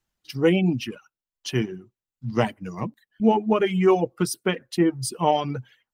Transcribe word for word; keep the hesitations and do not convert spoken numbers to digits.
stranger to Ragnarok. What what are your perspectives on